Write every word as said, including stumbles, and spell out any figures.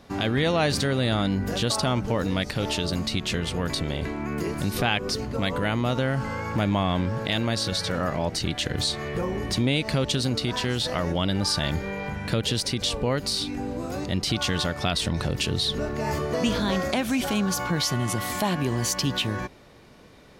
I realized early on just how important my coaches and teachers were to me. In fact, my grandmother, my mom, and my sister are all teachers. To me, coaches and teachers are one and the same. Coaches teach sports, and teachers are classroom coaches. Behind every famous person is a fabulous teacher.